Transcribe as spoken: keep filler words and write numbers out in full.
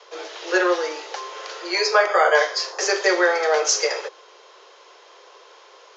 literally use my product as if they're wearing their own skin.